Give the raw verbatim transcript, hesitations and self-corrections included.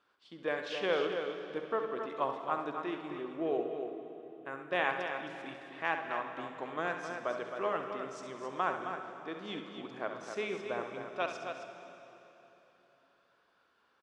He then showed the propriety of undertaking the war, and that if it had not been commenced by the Florentines in Romagna, the Duke would have assailed them in Tuscany.